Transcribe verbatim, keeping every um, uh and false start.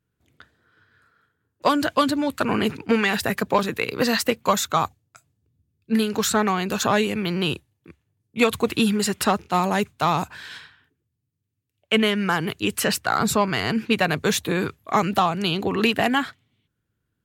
On, on se muuttanut niitä mun mielestä ehkä positiivisesti, koska niin kuin sanoin tuossa aiemmin, niin jotkut ihmiset saattaa laittaa enemmän itsestään someen, mitä ne pystyy antaa niin kuin livenä.